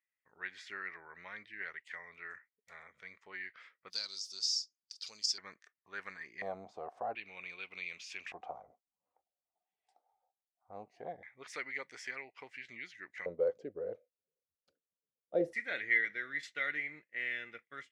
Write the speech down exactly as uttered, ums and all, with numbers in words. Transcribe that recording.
register. It'll remind you, add a calendar uh, thing for you. But that is this the twenty-seventh, eleven a.m. So Friday morning, eleven a.m. Central Time. Okay. Looks like we got the Seattle Cold Fusion user group coming back too, Brad. I see that here. They're restarting, and the first